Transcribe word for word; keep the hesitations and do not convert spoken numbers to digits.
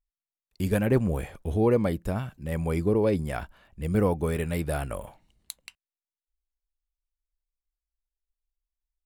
igana rĩmwe ũhũre maita na ĩmwe igũrũ wa inya nĩ mĩrongo ĩrĩ na ithano.